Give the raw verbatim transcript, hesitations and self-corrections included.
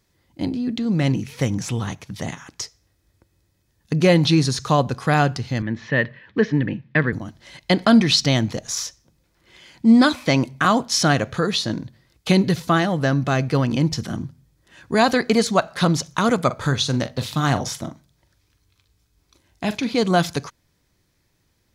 And you do many things like that." Again, Jesus called the crowd to him and said, "Listen to me, everyone, and understand this. Nothing outside a person can defile them by going into them. Rather, it is what comes out of a person that defiles them." After he had left the crowd,